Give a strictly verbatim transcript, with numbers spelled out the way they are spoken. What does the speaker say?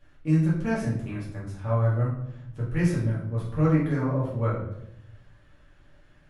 In the present instance, however, the prisoner was prodigal of wealth.